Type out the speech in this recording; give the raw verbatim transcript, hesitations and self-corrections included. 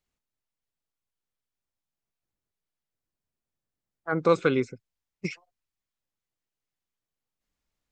Están todos felices.